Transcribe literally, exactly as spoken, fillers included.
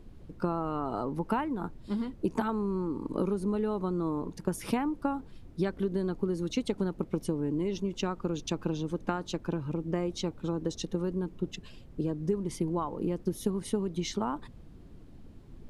така вокальна, угу. і там розмальовано така схемка, як людина коли звучить, як вона пропрацьовує нижню чакру, чакра живота, чакра грудей, чакра де щитовидна. Тут я дивлюся і вау, я до всього-всього дійшла.